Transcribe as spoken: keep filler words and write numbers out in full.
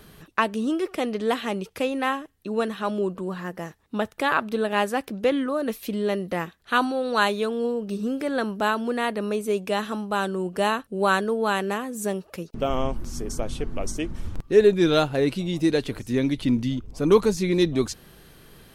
aga hinga kan lahani kaina iwan hamudu haga matka Abdulrazak Bello na Finlanda hamon wayangu gi hinga lamba muna da mai zai ga hambano ga wanu wana zankai dan c'est sachet plastique dele dira hayaki gi te da chakati yanga cindi sandoka sigine diox